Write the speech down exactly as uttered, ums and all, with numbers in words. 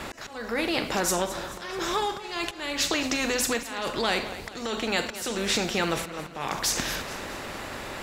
color gradient puzzle, I'm hoping I can actually do this without, like, looking at the solution key on the front of the box.